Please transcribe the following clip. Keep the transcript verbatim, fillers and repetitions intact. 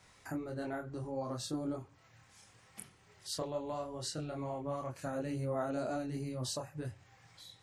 محمدا عبده ورسوله صلى الله وسلم وبارك عليه وعلى آله وصحبه